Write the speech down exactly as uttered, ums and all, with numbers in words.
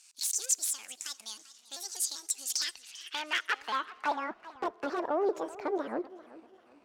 Excuse me, sir, replied the man, raising his hand to his cap. I am not up there, I know, but I have only just come down.